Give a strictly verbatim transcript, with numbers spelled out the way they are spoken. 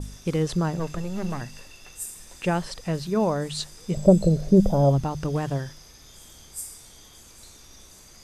It is my opening remark. Just as yours is something futile about the weather.